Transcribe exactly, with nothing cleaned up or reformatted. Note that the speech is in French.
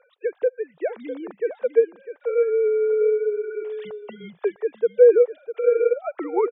Qu'elle s'appelle Karine, qu'elle s'appelle euh, Fifi, qu'elle s'appelle euh, Apple Watch.